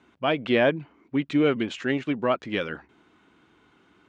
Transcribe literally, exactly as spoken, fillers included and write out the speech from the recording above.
By gad, we two have been strangely brought together.